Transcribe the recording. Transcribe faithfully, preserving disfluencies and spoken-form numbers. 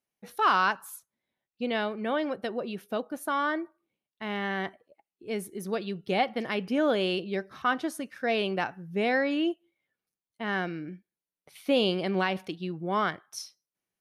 thoughts, you know, knowing what that what you focus on uh, is is what you get, then ideally you're consciously creating that very um, thing in life that you want.